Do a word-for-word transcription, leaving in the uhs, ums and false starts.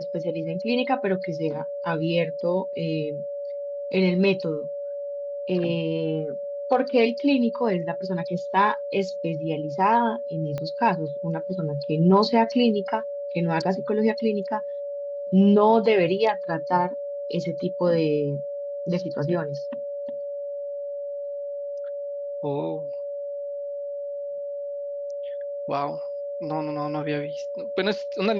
especialice en clínica, pero que sea abierto eh, en el método. Eh, porque el clínico es la persona que está especializada en esos casos. Una persona que no sea clínica, que no haga psicología clínica, no debería tratar ese tipo de, de situaciones. Oh. Wow. No, no, no, no había visto. Bueno, es una